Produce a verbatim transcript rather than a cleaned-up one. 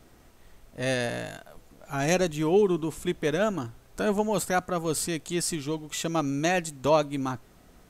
é, a era de ouro do fliperama. Então eu vou mostrar para você aqui esse jogo que chama Mad Dog Machine.